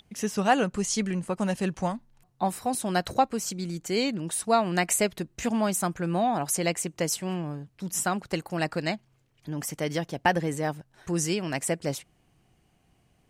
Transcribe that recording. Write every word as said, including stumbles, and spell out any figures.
successorale possible une fois qu'on a fait le point ? En France, on a trois possibilités. Donc, soit on accepte purement et simplement. Alors, c'est l'acceptation euh, toute simple, telle qu'on la connaît. Donc, c'est-à-dire qu'il n'y a pas de réserve posée. On accepte la suite.